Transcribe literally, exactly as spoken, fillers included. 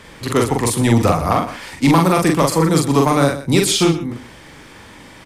tylko jest po prostu nieudana. I mamy na tej platformie zbudowane nie trzy...